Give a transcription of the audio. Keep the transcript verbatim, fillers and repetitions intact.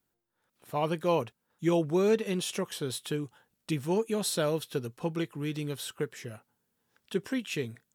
Father God, your word instructs us to devote yourselves to the public reading of Scripture, to preaching,